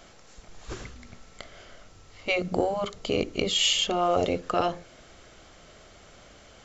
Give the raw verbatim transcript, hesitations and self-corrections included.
фигурки из шарика